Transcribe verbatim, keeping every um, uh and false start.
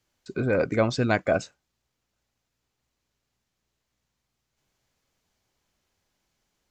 O sea, digamos en la casa.